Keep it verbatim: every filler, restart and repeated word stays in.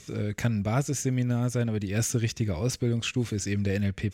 äh, kann ein Basisseminar sein, aber die erste richtige Ausbildungsstufe ist eben der N L P